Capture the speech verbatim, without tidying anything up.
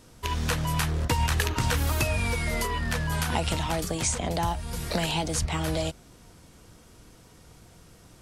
I could hardly stand up. My head is pounding.